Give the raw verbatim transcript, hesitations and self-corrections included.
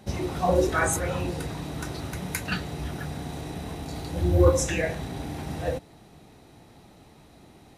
to coach my brain awards here.